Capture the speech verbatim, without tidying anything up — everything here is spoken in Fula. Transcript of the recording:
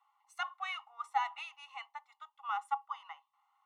sappo e goo sa ɓeydi hen tati tottuma sappo e nayyi